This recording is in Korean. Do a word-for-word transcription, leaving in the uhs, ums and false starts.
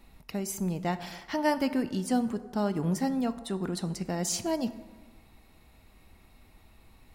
켜 있습니다. 한강대교 이전부터 용산역 쪽으로 정체가 심하니까